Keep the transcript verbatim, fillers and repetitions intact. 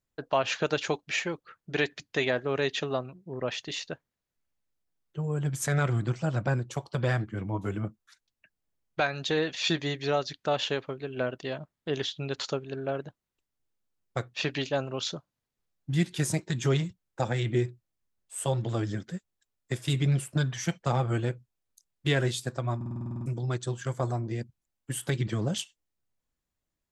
Başka da çok bir şey yok. Brad Pitt de geldi, oraya Rachel'la uğraştı işte. O öyle bir senaryo uydurdular da ben çok da beğenmiyorum o bölümü. Bence Phoebe'yi birazcık daha şey yapabilirlerdi ya. El üstünde tutabilirlerdi. Bak, Phoebe ile Ross'u. bir kesinlikle Joey daha iyi bir son bulabilirdi. E, Phoebe'nin üstüne düşüp daha böyle bir ara işte tamam bulmaya çalışıyor falan diye üste gidiyorlar.